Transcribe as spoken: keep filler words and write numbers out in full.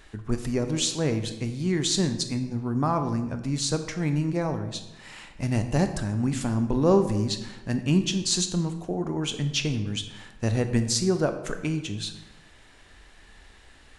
with the other slaves a year since in the remodeling of these subterranean galleries, and at that time we found below these an ancient system of corridors and chambers that had been sealed up for ages.